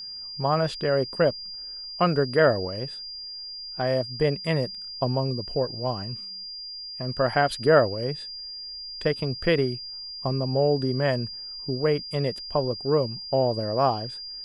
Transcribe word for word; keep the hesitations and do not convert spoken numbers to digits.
Monastery Crypt under Garraway's. I have been in it among the port wine, and perhaps Garraway's, taking pity on the mouldy men who wait in its public room all their lives,